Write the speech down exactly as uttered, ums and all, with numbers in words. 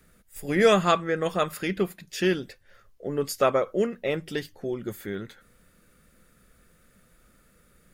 Früher haben wir noch am Friedhof gechillt und uns dabei unendlich cool gefühlt.